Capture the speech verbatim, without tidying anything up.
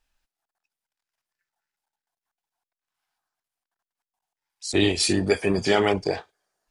Sí, sí, definitivamente.